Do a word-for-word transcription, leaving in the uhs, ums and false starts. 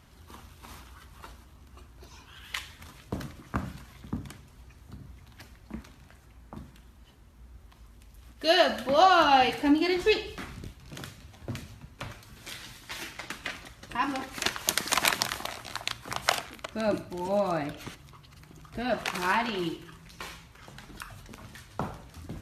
Good boy. Come get a treat. Pablo. Good boy. Good potty.